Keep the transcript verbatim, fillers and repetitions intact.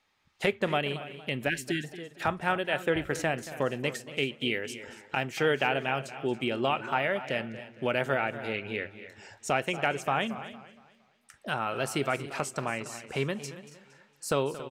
Take the money, invested, compounded at thirty percent for the next eight years. I'm sure that amount will be a lot higher than whatever I'm paying here. So I think that is fine. Uh, let's see if I can customize payment. So